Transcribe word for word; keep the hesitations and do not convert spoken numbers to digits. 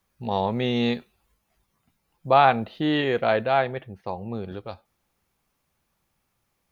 หมอมีบ้านที่รายได้ไม่ถึงสองหมื่นหรือเปล่า